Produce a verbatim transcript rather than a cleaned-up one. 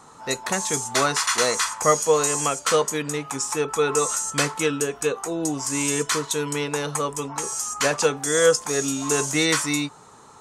That country boy swag, purple in my cup, you niggas sip it up, make it look at Uzi, and put your man in hubbing. Got your girl still a little dizzy.